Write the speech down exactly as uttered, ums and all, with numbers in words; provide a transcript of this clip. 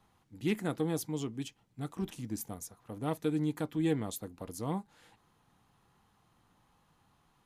Bieg natomiast może być na krótkich dystansach, prawda? Wtedy nie katujemy aż tak bardzo.